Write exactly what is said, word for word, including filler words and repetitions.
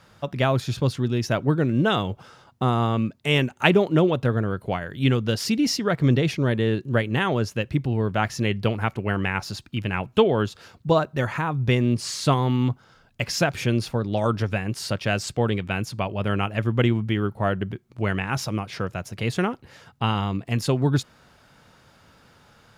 the Galaxy is supposed to release that, we're going to know. Um, and I don't know what they're going to require. You know, the C D C recommendation right, is, right now is that people who are vaccinated don't have to wear masks even outdoors, but there have been some exceptions for large events, such as sporting events, about whether or not everybody would be required to be, wear masks. I'm not sure if that's the case or not. Um, and so we're just